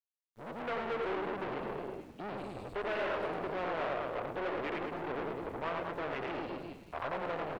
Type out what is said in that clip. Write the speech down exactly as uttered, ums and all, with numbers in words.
సంప్రదాయ సంస్కృతాల పంటల వేడుకలతో సమానత అనేది ఆనందాన్ని